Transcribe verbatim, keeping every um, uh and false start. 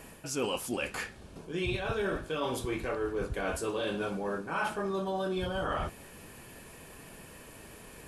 Godzilla flick. The other films we covered with Godzilla in them were not from the Millennium Era.